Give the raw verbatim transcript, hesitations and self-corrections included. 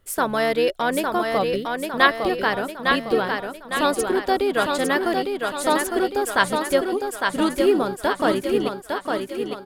ସମୟରେ ଅନେକ କବି, ନାଟ୍ୟକାର, ବିଦ୍ୱାନ ସଂସ୍କୃତରେ ରଚନା କରି ସଂସ୍କୃତ ସାହିତ୍ୟକୁ ରୁଦ୍ଧିମନ୍ତ କରିଥିଲେ।